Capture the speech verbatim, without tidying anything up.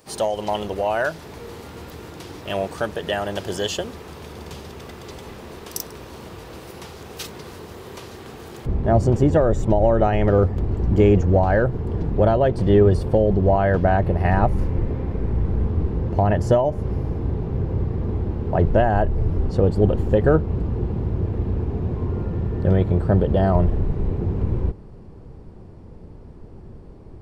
Install them onto the wire, and we'll crimp it down into position. Now, since these are a smaller diameter gauge wire, what I like to do is fold the wire back in half upon itself, like that, so it's a little bit thicker. Then we can crimp it down.